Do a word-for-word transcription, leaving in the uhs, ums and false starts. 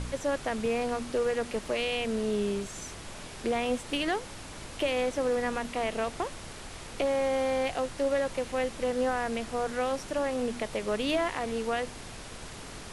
Eso también obtuve lo que fue mis Blind Estilo, que es sobre una marca de ropa. Eh, obtuve lo que fue el premio a mejor rostro en mi categoría, al igual